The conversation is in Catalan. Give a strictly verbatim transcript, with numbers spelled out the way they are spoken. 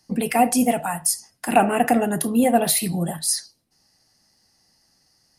complicats i drapats, que remarquen l'anatomia de les figures.